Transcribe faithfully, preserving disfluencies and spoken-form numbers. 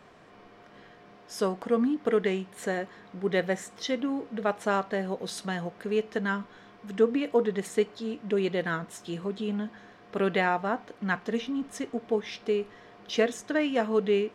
Soukromý prodejce bude ve středu dvacátého osmého května v době od deseti do jedenácti hodin prodávat na tržnici u pošty čerstvé jahody